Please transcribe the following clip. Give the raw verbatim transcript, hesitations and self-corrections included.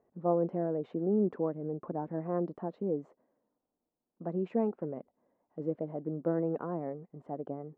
Involuntarily she leaned toward him and put out her hand to touch his. But he shrank from it, as if it had been burning iron, and said again,